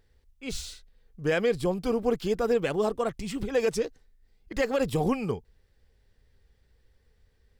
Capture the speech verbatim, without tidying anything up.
ইস, ব্যায়ামের যন্ত্রের ওপর কে তাদের ব্যবহার করা টিস্যু ফেলে গেছে। এটা একেবারে জঘন্য।